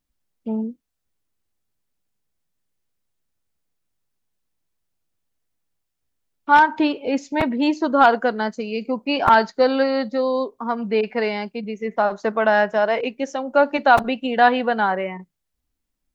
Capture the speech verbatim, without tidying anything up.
हम्म। हाँ ठीक, इसमें भी सुधार करना चाहिए क्योंकि आजकल जो हम देख रहे हैं कि जिस हिसाब से पढ़ाया जा रहा है, एक किस्म का किताबी कीड़ा ही बना रहे हैं।